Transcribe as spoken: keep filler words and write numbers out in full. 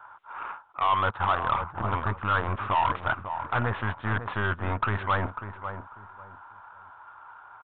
I'm Natalia with a particular in France, and this is due to the increased rain.